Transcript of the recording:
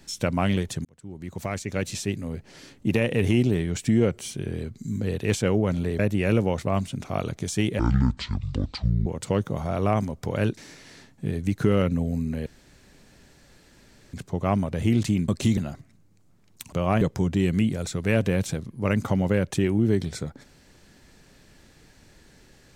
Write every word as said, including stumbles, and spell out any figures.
Der manglede temperatur. Vi kunne faktisk ikke rigtig se noget. I dag er det hele jo styret øh, med et S R O-anlæg, at i alle vores varmecentraler kan se alle temperatur og tryk og har alarmer på alt. Øh, vi kører nogle øh, programmer, der hele tiden og kigger beregner på D M I, altså vejrdata. Hvordan kommer vejret til at udvikle sig?